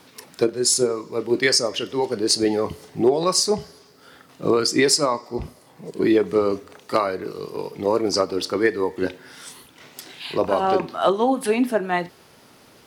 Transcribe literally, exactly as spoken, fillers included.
Tad es varbūt iesākšu ar to, kad es viņu nolasu. Es iesāku, jeb kā ir no organizatoriskā viedokļa labāk tad... Lūdzu informēt